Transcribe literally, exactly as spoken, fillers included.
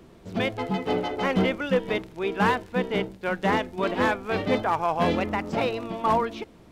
Smith, and nibble a bit, we'd laugh at it, or Dad would have a fit, oh, with that same old shit.